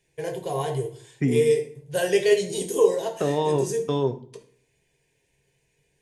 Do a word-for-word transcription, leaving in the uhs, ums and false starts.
a tu caballo, Sí, eh, darle cariñito, ¿verdad? todo, Entonces, todo.